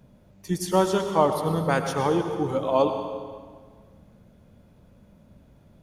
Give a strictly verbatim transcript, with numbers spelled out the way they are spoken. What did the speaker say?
تیتراژ کارتون بچه‌های کوه آلپ